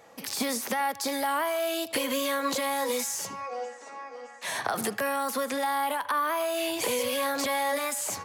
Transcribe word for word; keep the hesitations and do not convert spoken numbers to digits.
Pictures that you like, baby, I'm jealous of the girls with lighter eyes. Baby, I'm jealous.